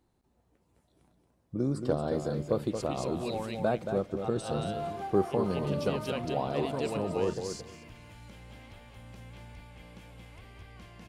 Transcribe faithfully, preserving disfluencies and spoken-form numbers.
Blue skies and puffy clouds backed up a person performing a jump while snowboarding.